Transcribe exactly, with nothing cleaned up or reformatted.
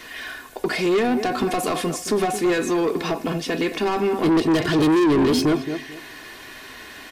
okay, da kommt was auf uns zu, was wir so überhaupt noch nicht erlebt haben. Und in der Pandemie nämlich, ne?